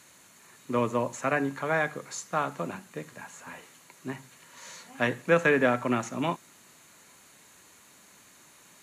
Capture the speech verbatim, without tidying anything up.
どうぞさらに輝くスターとなってくださいね。はい、ではそれではこの朝も